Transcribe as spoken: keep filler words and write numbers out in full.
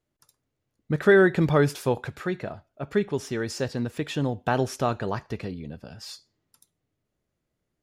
McCreary composed for "Caprica", a prequel series set in the fictional "Battlestar Galactica" universe.